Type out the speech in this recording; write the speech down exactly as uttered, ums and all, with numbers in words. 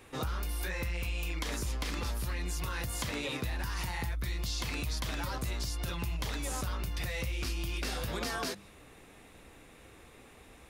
I'm famous, and my friends might say that I haven't changed, but I'll ditch them once I'm paid. When I